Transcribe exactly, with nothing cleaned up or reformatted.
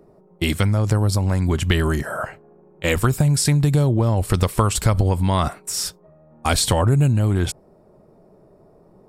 Even though there was a language barrier, everything seemed to go well for the first couple of months. I started to notice